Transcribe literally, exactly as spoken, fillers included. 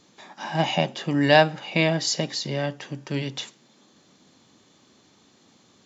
I had to live here six years to do it.